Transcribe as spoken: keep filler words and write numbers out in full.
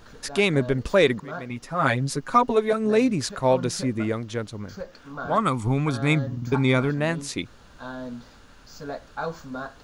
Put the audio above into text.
This game had been played a great many times. A couple of young ladies called to see the young gentleman, one of whom was named and the other Nancy. And select Alpha Mac